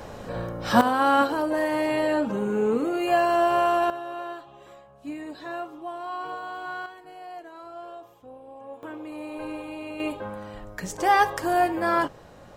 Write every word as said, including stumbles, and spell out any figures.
Hallelujah, you have won it all for me, 'cause death could not